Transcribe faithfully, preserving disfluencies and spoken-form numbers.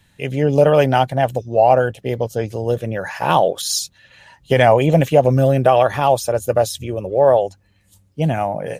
if you're literally not going to have the water to be able to live in your house, you know, even if you have a million dollar house that has the best view in the world, you know,